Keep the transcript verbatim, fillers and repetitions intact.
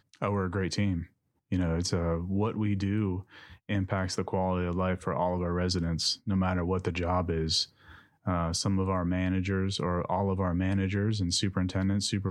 oh, we're a great team. You know, it's uh, what we do impacts the quality of life for all of our residents, no matter what the job is. Uh, some of our managers or all of our managers and superintendents, super